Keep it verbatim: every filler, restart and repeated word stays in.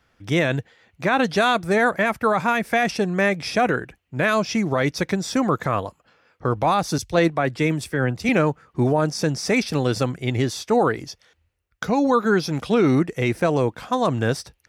Again, got a job there after a high-fashion mag shuttered. Now she writes a consumer column. Her boss is played by James Ferrantino, who wants sensationalism in his stories. Co-workers include a fellow columnist,